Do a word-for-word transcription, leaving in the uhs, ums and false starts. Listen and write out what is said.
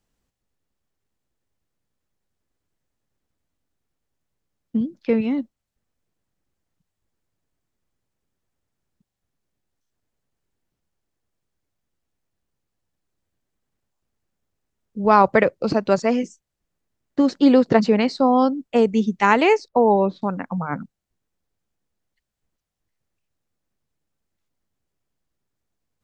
Mm, qué bien. Wow, pero, o sea, tú haces, ¿tus ilustraciones son eh, digitales o son a mano?